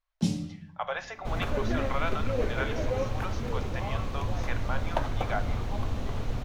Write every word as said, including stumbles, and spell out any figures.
Aparece como una inclusión rara en otros minerales sulfuros conteniendo germanio y galio.